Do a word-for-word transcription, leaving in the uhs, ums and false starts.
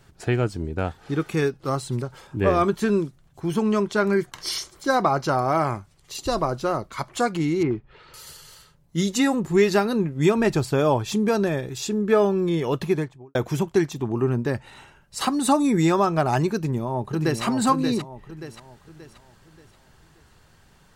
세 가지입니다. 이렇게 나왔습니다. 네. 어, 아무튼 구속영장을 치자마자 치자마자 갑자기 이재용 부회장은 위험해졌어요. 신변에 신병이 어떻게 될지 몰라요. 구속될지도 모르는데 삼성이 위험한 건 아니거든요. 그런데 그렇군요. 삼성이 그런데서, 그런데서, 그런데서, 그런데서.